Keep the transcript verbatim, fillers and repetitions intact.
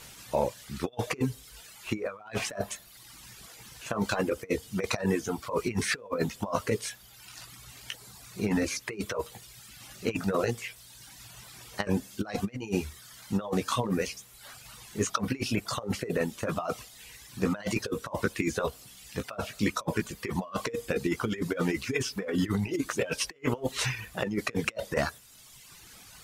or broken, he arrives at some kind of a mechanism for insurance markets in a state of ignorance, and like many non-economists, is completely confident about the magical properties of the perfectly competitive market, that the equilibrium exists, they're unique, they're stable, and you can get there.